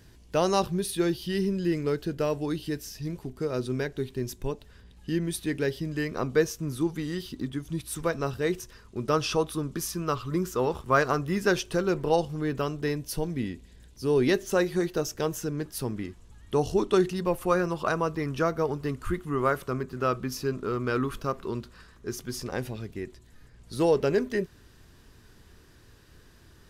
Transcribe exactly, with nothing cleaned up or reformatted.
Danach müsst ihr euch hier hinlegen, Leute, da wo ich jetzt hingucke, also merkt euch den Spot. Hier müsst ihr gleich hinlegen, am besten so wie ich, ihr dürft nicht zu weit nach rechts und dann schaut so ein bisschen nach links auch, weil an dieser Stelle brauchen wir dann den Zombie. So, jetzt zeige ich euch das Ganze mit Zombie. Doch holt euch lieber vorher noch einmal den Jugger und den Quick Revive, damit ihr da ein bisschen äh, mehr Luft habt und es ein bisschen einfacher geht. So, dann nimmt den...